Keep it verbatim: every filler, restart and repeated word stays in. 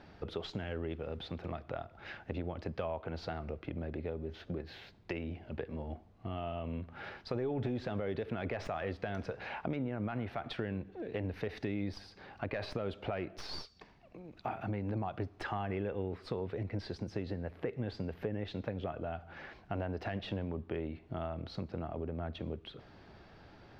or snare reverb, something like that. If you wanted to darken a sound up, you'd maybe go with, with D a bit more. Um, so they all do sound very different. I guess that is down to, I mean, you know, manufacturing in the fifties, I guess those plates, I mean, there might be tiny little sort of inconsistencies in the thickness and the finish and things like that. And then the tensioning would be um, something that I would imagine would